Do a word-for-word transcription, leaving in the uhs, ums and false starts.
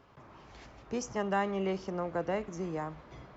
песня дани лехина угадай где я